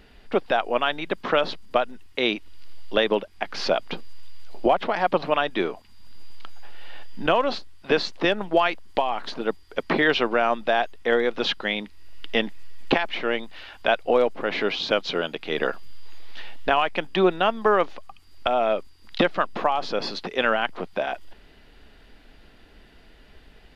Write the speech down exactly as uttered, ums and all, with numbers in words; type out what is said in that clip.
With that one, I need to press button eight, labeled Accept. Watch what happens when I do. Notice this thin white box that appears around that area of the screen in capturing that oil pressure sensor indicator. Now I can do a number of uh, different processes to interact with that.